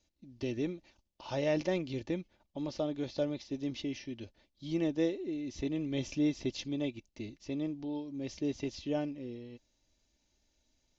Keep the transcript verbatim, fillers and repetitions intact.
dedim. Hayalden girdim ama sana göstermek istediğim şey şuydu. Yine de e, senin mesleği seçimine gitti. Senin bu mesleği seçen e,